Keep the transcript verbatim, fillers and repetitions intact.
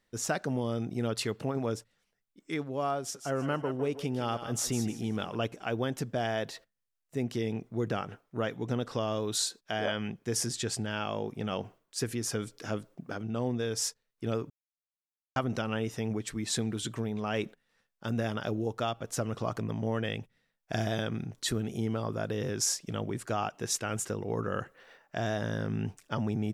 The second one, you know, to your point was, it was, I remember, I remember waking, waking up and seeing the email. Like I went to bed thinking, we're done, right? We're going to close. Um, yeah. This is just now, you know, CFIUS have, have, have known this, you know, haven't done anything, which we assumed was a green light. And then I woke up at seven o'clock in the morning um, to an email that is, you know, we've got this standstill order um, and we need